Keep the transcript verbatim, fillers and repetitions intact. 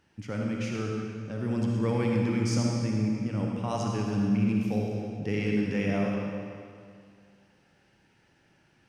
and trying to make sure everyone's growing and doing something, you know, positive and meaningful day in and day out.